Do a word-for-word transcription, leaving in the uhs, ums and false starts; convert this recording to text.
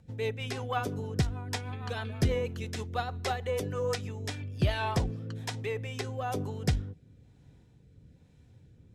Baby, you are good. Come take you to Papa, they know you. Yeah, baby, you are good.